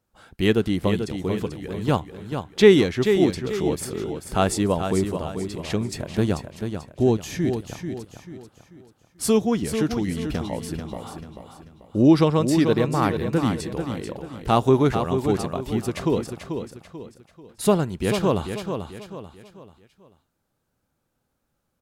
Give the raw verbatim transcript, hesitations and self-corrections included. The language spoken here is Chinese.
别的地方已经恢复了原样，这也是父亲的说辞。他希望恢复到母亲生前的样子，过去的样子，似乎也是出于一片好心吧。吴双双气得连骂人的力气都没有，他挥挥手让父亲把梯子撤下。算了，你别撤了，别撤了，别撤了，别撤了。